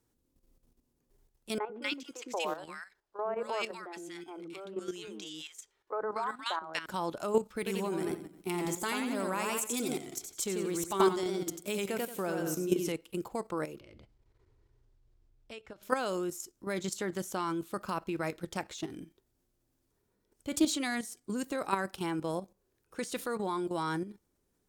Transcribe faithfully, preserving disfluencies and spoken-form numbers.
In nineteen sixty-four, Roy, Roy Orbison and, and William Dees wrote a rock ballad called Oh Pretty Woman and assigned their rights in it to respondent Aka Froese Music Incorporated. Aka Froese registered the song for copyright protection. Petitioners Luther R. Campbell, Christopher Wangwan,